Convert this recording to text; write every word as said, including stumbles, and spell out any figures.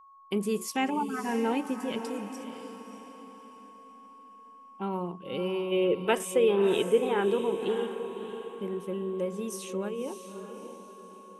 انتي تسمعي طبعا على النوادي دي اكيد. اه إيه بس يعني الدنيا عندهم ايه، في ال- في اللذيذ شوية.